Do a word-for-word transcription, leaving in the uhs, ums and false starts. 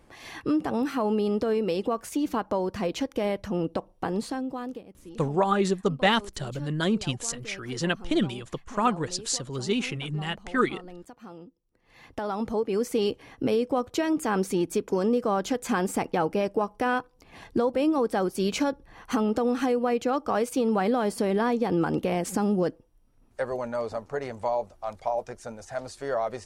咁等候面對美國司法部提出嘅同毒品相關嘅指控。The rise of the bathtub in the nineteenth century is an epitome of the progress of civilization in that period. 特朗普表示，美國將暫時接管呢個出產石油嘅國家。魯比奧就指出，行動係為咗改善委內瑞拉人民嘅生活。Everyone knows I'm pretty involved on politics in this hemisphere. Obviously,